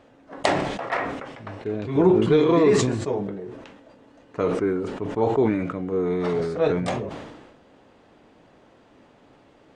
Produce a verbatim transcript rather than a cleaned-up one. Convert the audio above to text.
Руки бери с лицом, блядь. Так, ты с подполковником бы...